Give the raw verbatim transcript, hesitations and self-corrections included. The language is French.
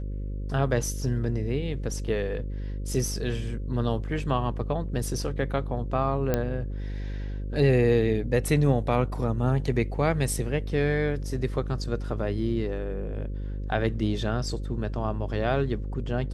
Ah ben c'est une bonne idée parce que c'est je- moi non plus je m'en rends pas compte, mais c'est sûr que quand on parle euh, euh, ben tu sais nous on parle couramment québécois, mais c'est vrai que tu sais des fois quand tu vas travailler euh, avec des gens, surtout mettons à Montréal, il y a beaucoup de gens